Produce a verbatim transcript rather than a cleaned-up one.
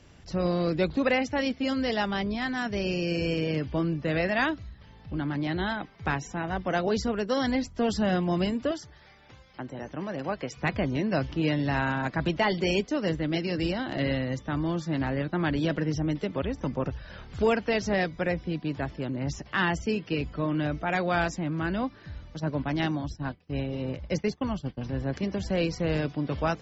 ocho de octubre, esta edición de la mañana de Pontevedra, una mañana pasada por agua y sobre todo en estos eh, momentos ante la tromba de agua que está cayendo aquí en la capital. De hecho, desde mediodía eh, estamos en alerta amarilla precisamente por esto, por fuertes eh, precipitaciones. Así que con eh, paraguas en mano os acompañamos a que estéis con nosotros desde el ciento seis punto cuatro.